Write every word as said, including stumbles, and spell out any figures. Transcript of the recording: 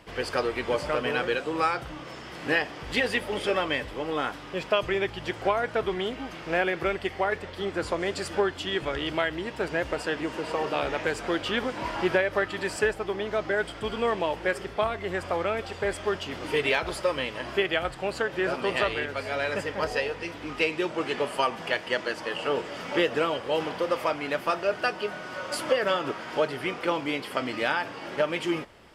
O pescador que gosta pescador. também na beira do lago, né? Dias de funcionamento, vamos lá. A gente está abrindo aqui de quarta a domingo, né? Lembrando que quarta e quinta é somente esportiva e marmitas, né? Para servir o pessoal da, da pesca esportiva. E daí a partir de sexta a domingo aberto tudo normal. Pesca e pague, restaurante e pesca esportiva. Feriados também, né? Feriados com certeza, também, todos aí, abertos. Pra galera sem passeio, eu tenho que entender o porquê que eu falo que aqui a pesca é show. Pedrão, Romulo, toda a família Fagano tá aqui esperando. Pode vir porque é um ambiente familiar. Realmente o